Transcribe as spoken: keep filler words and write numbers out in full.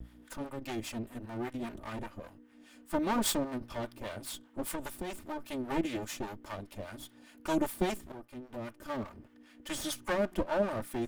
congregation in Meridian, Idaho. For more sermon podcasts, or for the Faith Working Radio Show podcast, go to faith working dot com. To subscribe to all our Faith